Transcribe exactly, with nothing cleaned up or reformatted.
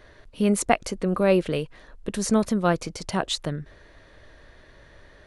He inspected them gravely, but was not invited to touch them.